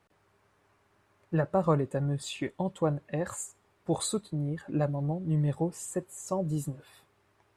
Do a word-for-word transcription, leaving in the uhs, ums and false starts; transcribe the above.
La parole est à Monsieur Antoine Herth, pour soutenir l'amendement numéro sept cent dix-neuf.